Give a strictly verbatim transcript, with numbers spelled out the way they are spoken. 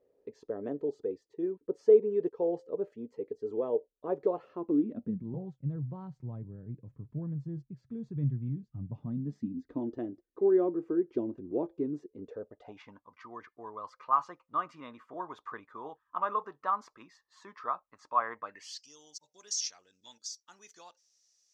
Experimental space too, but saving you the cost of a few tickets as well. I've got happily a bit lost in their vast library of performances, exclusive interviews, and behind-the-scenes content. Choreographer Jonathan Watkins' interpretation of George Orwell's classic nineteen eighty-four was pretty cool, and I love the dance piece, Sutra, inspired by the skills of Buddhist Shaolin monks. And we've got